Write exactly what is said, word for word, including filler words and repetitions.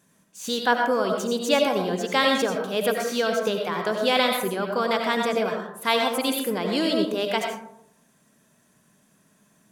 シーパップ をいちにちあたりよじかん以上継続使用していたアドヒアランス良好な患者では再発リスクが優位に低下し